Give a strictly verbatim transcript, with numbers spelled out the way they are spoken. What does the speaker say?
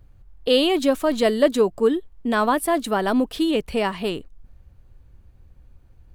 Eyjafjallajökull नावाचा ज्वालामुखी येथे आहे.